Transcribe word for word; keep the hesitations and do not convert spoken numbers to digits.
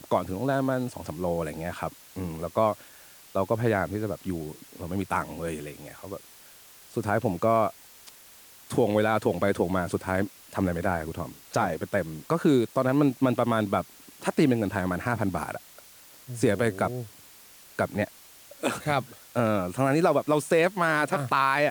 ก่อนถึงโรงแรมมันสองสามโลอะไรเงี้ยครับอืมแล้วก็เราก็พยายามที่จะแบบอยู่เราไม่มีตังค์เลยอะไรเงี้ยเขาแบบสุดท้ายผมก็ถ่วงเวลาถ่วงไปถ่วงมาสุดท้ายทำอะไรไม่ได้คุณทอมจ่ายไปเต็มก็คือตอนนั้นมันมันประมาณแบบถ้าตีเป็นเงินไทยประมาณห้าพันบาทอะเสียไปกับกับเนี่ยครับเออทั้งนั้นที่เราแบบเราเซฟมาถ้าตาย